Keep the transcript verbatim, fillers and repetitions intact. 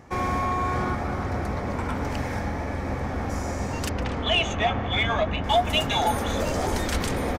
Please step clear of the opening doors.